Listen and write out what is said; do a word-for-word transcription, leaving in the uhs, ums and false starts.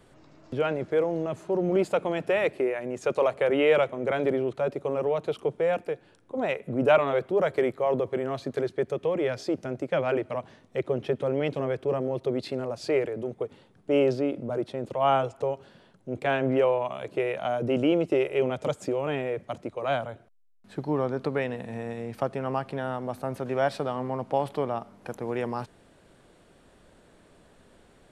Gianni, per un formulista come te, che ha iniziato la carriera con grandi risultati con le ruote scoperte, com'è guidare una vettura che, ricordo per i nostri telespettatori, ha sì tanti cavalli, però è concettualmente una vettura molto vicina alla serie, dunque pesi, baricentro alto, un cambio che ha dei limiti e una trazione particolare? Sicuro, ha detto bene, eh, infatti è una macchina abbastanza diversa da un monoposto, la categoria massima.